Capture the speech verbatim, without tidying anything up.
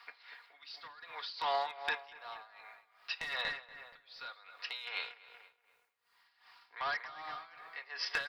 We'll be starting with Psalm fifty-nine, ten through seventeen. My God, in his steadfast